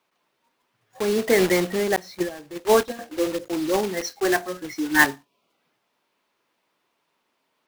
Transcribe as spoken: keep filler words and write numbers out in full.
Fue intendente de la ciudad de Goya, donde fundó una escuela profesional.